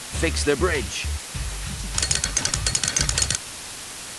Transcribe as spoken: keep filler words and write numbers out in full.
Fix the bridge.